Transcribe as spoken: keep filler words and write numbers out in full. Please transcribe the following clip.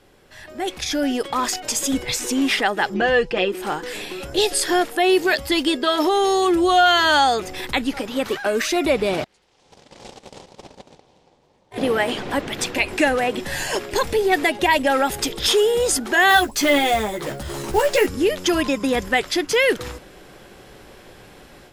Make sure you ask to see the seashell that Mo gave her. It's her favorite thing in the whole world, and you can hear the ocean in it. Anyway, I better get going. Poppy and the gang are off to Cheese Mountain. Why don't you join in the adventure too?